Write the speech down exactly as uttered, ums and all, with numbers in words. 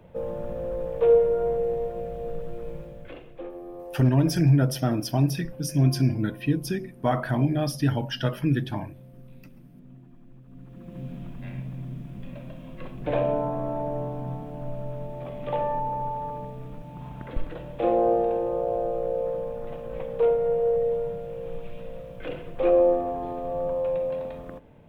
Von neunzehnhundertzweiundzwanzig bis neunzehnhundertvierzig war Kaunas die Hauptstadt von Litauen.